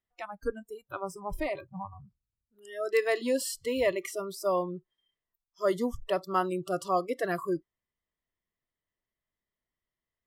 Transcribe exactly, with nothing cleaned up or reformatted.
läkarna kunde inte hitta vad som var felet med honom. Ja, och det är väl just det liksom som har gjort att man inte har tagit den här sjuk...